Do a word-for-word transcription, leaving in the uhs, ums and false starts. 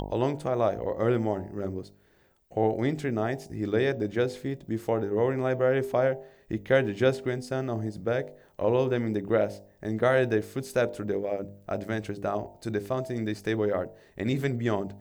along twilight or early morning rambles, or wintry nights, he lay at the just feet before the roaring library fire. He carried the just grandson on his back, or lulled them in the grass, and guided their footsteps through the wild adventures down to the fountain in the stable yard, and even beyond,